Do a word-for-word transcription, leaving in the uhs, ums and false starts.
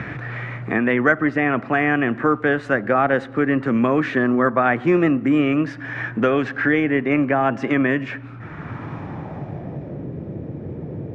And they represent a plan and purpose that God has put into motion whereby human beings, those created in God's image,